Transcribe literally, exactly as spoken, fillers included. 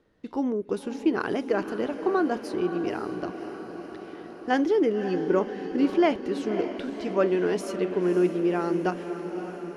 e comunque sul finale grazie alle raccomandazioni di Miranda. L'Andrea del libro riflette sul "tutti vogliono essere come noi" di Miranda